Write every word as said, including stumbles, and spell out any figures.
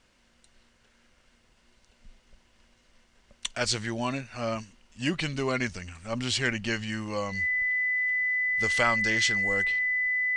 As if you want it. Uh, you can do anything. I'm just here to give you um, the foundation work.